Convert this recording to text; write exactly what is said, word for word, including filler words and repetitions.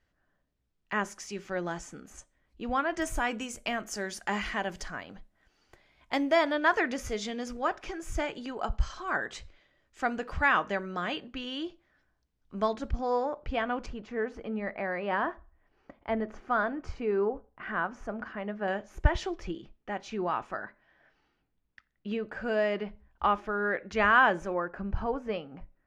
asks you for lessons. You want to decide these answers ahead of time. And then another decision is what can set you apart from the crowd. There might be multiple piano teachers in your area, and it's fun to have some kind of a specialty that you offer. You could offer jazz or composing